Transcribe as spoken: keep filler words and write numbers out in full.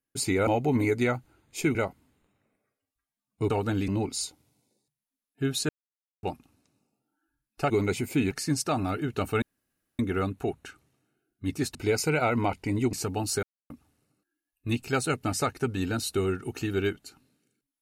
Abo Media tjugo. Uppdragen Linnols. Huset Bonn. Tag ett tjugofyra sin stannar utanför en grön port. Mitt i ståpläsare är Martin Jonsabon. Niklas öppnar sakta bilens dörr och kliver ut.